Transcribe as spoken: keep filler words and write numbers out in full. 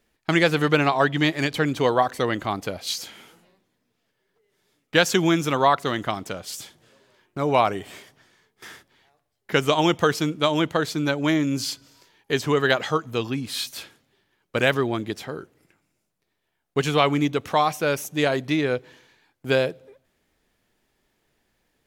How many of you guys have ever been in an argument and it turned into a rock throwing contest? Guess who wins in a rock throwing contest? Nobody. Because the only person, the only person that wins is whoever got hurt the least. But everyone gets hurt. Which is why we need to process the idea that